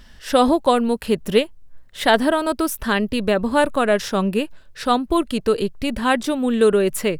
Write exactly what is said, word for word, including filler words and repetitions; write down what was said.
সহ কর্মক্ষেত্রে সাধারণত স্থানটি ব্যবহার করার সঙ্গে সম্পর্কিত একটি ধার্য মূল্য রয়েছে।